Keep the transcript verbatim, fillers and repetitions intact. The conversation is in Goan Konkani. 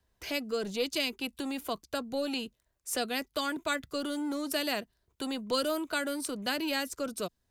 हें गरजेचें की तुमी फकत बोली, सगळें तोंडपाठ करून न्हू जाल्यार तुमी बरोवन काडून सुद्दां रियाज करचो.